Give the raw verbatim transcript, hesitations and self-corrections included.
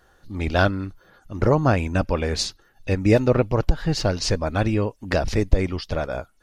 Milán, Roma y Nápoles, enviando reportajes al semanario Gaceta Ilustrada.